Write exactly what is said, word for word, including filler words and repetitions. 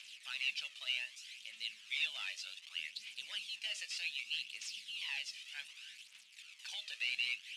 financial plans and then realize those plans. And what he does that's so unique is he has kind of cultivated